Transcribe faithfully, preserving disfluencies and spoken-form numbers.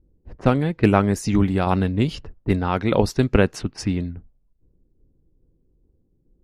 Zange gelang es Juliane nicht, den Nagel aus dem Brett zu ziehen.